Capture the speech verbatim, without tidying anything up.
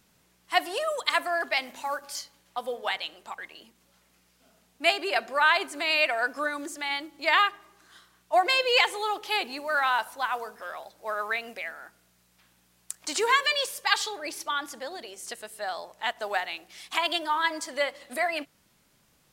Have you ever been part of a wedding party? Maybe a bridesmaid or a groomsman, yeah? Or maybe as a little kid, you were a flower girl or a ring bearer. Did you have any special responsibilities to fulfill at the wedding? Hanging on to the very